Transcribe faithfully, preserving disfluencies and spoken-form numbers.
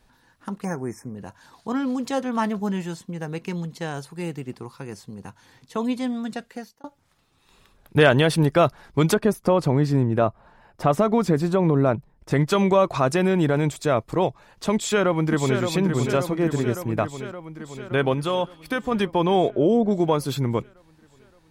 함께하고 있습니다. 오늘 문자들 많이 보내주셨습니다. 몇 개 문자 소개해드리도록 하겠습니다. 정희진 문자캐스터. 네, 안녕하십니까. 문자캐스터 정희진입니다. 자사고 재지정 논란, 쟁점과 과제는 이라는 주제 앞으로 청취자 여러분들이 보내주신 여러분들이 문자 소개해드리겠습니다. 네, 먼저 휴대폰 뒷번호 오오구구 번 쓰시는 분.